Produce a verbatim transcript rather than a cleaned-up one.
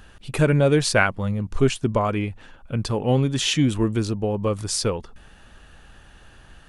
He cut another sapling and pushed the body until only the shoes were visible above the silt.